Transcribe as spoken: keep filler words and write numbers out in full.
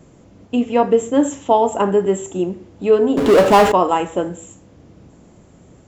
If your business falls under this scheme, you'll need to apply for a licence